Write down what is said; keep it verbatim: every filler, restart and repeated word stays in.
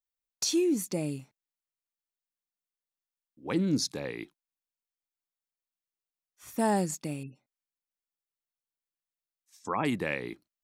Tuesday. Wednesday. Thursday. Friday.